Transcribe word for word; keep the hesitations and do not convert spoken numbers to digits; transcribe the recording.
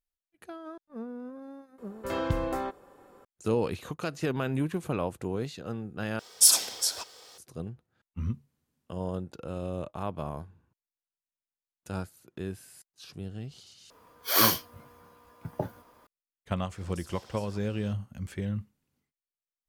So, ich gucke gerade hier meinen YouTube-Verlauf durch und naja, ist drin. Mhm. Und, äh, aber das ist schwierig. Ich kann nach wie vor die Clock Tower Serie empfehlen.